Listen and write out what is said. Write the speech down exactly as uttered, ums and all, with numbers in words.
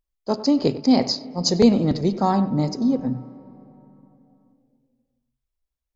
Dat tink ik net, want se binne yn it wykein net iepen.